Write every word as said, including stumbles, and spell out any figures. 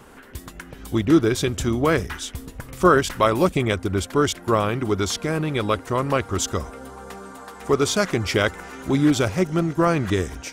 We do this in two ways. First, by looking at the dispersed grind with a scanning electron microscope. For the second check, we use a Hegman grind gauge.